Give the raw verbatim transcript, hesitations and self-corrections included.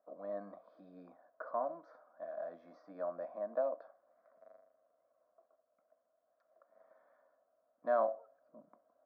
when he comes, as you see on the handout. Now,